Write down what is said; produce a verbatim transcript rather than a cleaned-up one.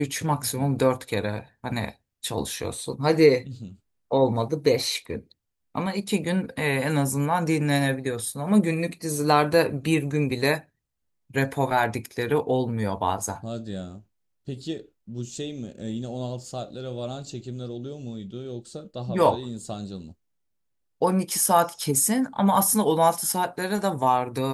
Üç maksimum dört kere hani çalışıyorsun. Hadi olmadı beş gün. Ama iki gün e, en azından dinlenebiliyorsun. Ama günlük dizilerde bir gün bile repo verdikleri olmuyor bazen. Hadi ya. Peki bu şey mi? E, yine on altı saatlere varan çekimler oluyor muydu yoksa daha böyle Yok. insancıl mı? on iki saat kesin ama aslında on altı saatlere de vardı.